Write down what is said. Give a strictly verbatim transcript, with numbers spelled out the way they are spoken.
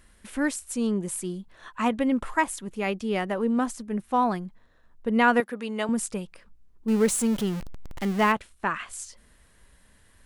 First seeing the sea, I had been impressed with the idea that we must have been falling, but now there could be no mistake. We were sinking, and that fast.